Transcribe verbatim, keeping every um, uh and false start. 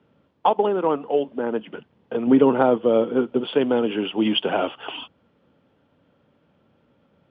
I'll blame it on old management, and we don't have uh, the same managers we used to have.